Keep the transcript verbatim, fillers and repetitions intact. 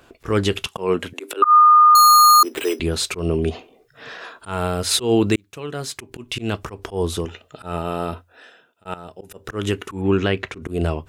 project called Develop with Radio Astronomy. Uh, so they told us to put in a proposal uh, uh, of a project we would like to do in our